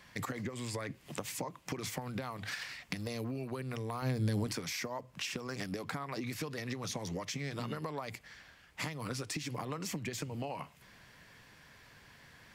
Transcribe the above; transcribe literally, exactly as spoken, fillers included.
And Craig Joseph was like, what the fuck? Put his phone down. And then we were waiting in line and then went to the shop, chilling. And they were kind of like, you can feel the energy when someone's watching it. And mm-hmm. I remember like, hang on, this is a teaching. I learned this from Jason Momoa.